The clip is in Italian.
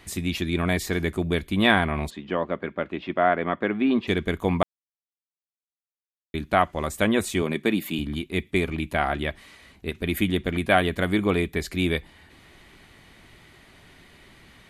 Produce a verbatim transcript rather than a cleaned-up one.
Si dice di non essere decubertiniano, non si gioca per partecipare ma per vincere, per combattere il tappo alla stagnazione, per i figli e per l'Italia. E per i figli e per l'Italia, tra virgolette, scrive